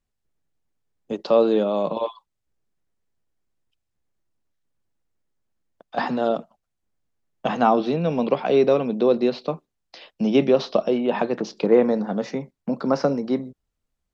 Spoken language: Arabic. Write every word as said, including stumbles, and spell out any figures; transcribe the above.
ايطاليا اه. احنا احنا عاوزين لما نروح اي دوله من الدول دي يا اسطى، نجيب يا اسطى اي حاجه تذكاريه منها، ماشي؟ ممكن مثلا نجيب